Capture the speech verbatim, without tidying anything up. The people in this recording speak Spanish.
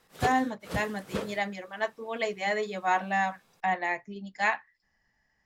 cálmate, cálmate. Y mira, mi hermana tuvo la idea de llevarla a la clínica